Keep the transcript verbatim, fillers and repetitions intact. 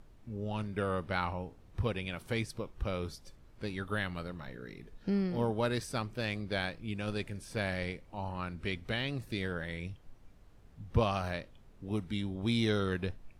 wonder about putting in a Facebook post that your grandmother might read? Mm. Or what is something that, you know, they can say on Big Bang Theory, but would be weird